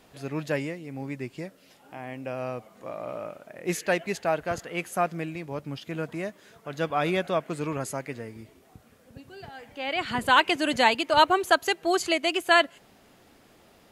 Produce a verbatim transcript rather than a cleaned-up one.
ज़रूर जाइए, ये मूवी देखिए। एंड uh, इस टाइप की स्टार कास्ट एक साथ मिलनी बहुत मुश्किल होती है, और जब आई है तो आपको ज़रूर हंसा के जाएगी। बिल्कुल कह रहे हंसा के ज़रूर जाएगी। तो अब हम सबसे पूछ लेते हैं कि सर